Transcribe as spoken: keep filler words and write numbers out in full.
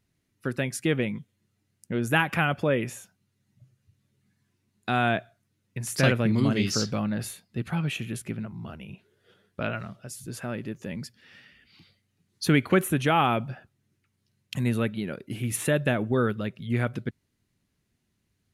for Thanksgiving. It was that kind of place. Uh, instead like of like movies. Money for a bonus, they probably should have just given him money. But I don't know. That's just how he did things. So he quits the job, and he's like, you know, he said that word, like, you have the